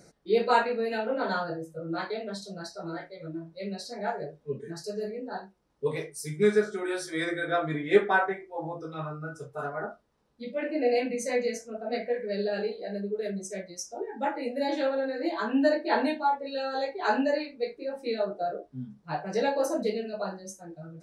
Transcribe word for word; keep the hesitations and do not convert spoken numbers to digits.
ఏ party పోయినప్పుడు నన్ను ఆదరిస్తారు. నాకేం నష్టం నష్టం నాకేమన్నా ఏం నష్టం కాదు కదా, నష్టం జరిగిందా? ఓకే, సిగ్నేచర్ స్టూడియోస్ వేదికగా మీరు ఏ పార్టీకి పోబోతున్నారన్నది చెప్తారా మేడం? ఇప్పటికీ నేనేం డిసైడ్ చేసుకుంటాను, ఎక్కడికి వెళ్ళాలి అన్నది కూడా ఏం డిసైడ్ చేసుకోవాలి. బట్ ఇందిరా శోభన్ అనేది అందరికి, అన్ని పార్టీల వాళ్ళకి అందరి వ్యక్తిగా ఫీల్ అవుతారు. ప్రజల కోసం జెన్యూన్ గా పనిచేస్తాను కాబట్టి